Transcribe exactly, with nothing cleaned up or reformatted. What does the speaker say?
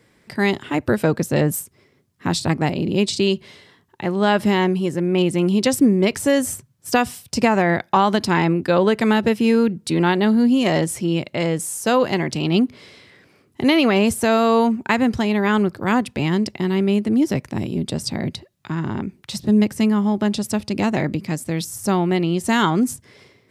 current hyperfocuses, hashtag that A D H D. I love him. He's amazing. He just mixes stuff together all the time. Go look him up if you do not know who he is. He is so entertaining. And anyway, so I've been playing around with GarageBand and I made the music that you just heard. Um, just been mixing a whole bunch of stuff together because there's so many sounds